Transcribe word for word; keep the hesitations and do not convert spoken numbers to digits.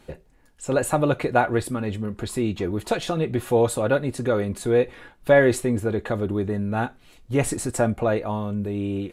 So let's have a look at that risk management procedure. We've touched on it before, so I don't need to go into it. Various things that are covered within that. Yes, it's a template on the